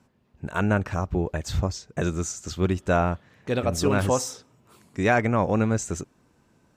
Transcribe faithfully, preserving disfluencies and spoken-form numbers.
einen anderen Capo als Voss. Also das, das würde ich da... Generation so Voss. Ja, genau, ohne Mist. Das